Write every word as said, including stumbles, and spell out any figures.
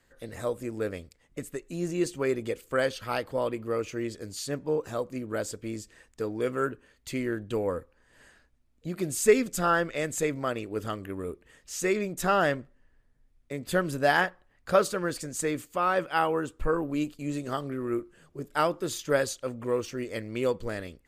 and healthy living. It's the easiest way to get fresh, high-quality groceries and simple, healthy recipes delivered to your door. You can save time and save money with Hungryroot. Saving time, in terms of that, customers can save five hours per week using Hungryroot without the stress of grocery and meal planning.